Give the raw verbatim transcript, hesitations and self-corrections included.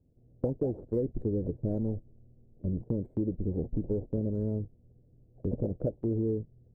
Don't go straight because there's a camera and you can't shoot it because there's people standing around. So it's going to cut through here.